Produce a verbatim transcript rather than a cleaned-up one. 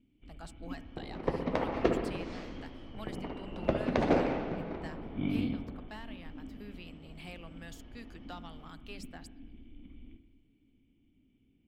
kanssa puhetta ja just siitä, että monesti tuntuu löytää, että he, jotka pärjäävät hyvin, niin heillä on myös kyky tavallaan kestää